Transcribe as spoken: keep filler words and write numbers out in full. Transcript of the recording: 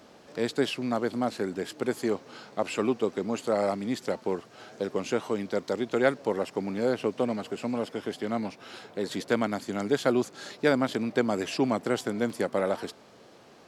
Este es una vez más el desprecio absoluto que muestra la ministra por el Consejo Interterritorial, por las comunidades autónomas que somos las que gestionamos el Sistema Nacional de Salud y además en un tema de suma trascendencia para la gestión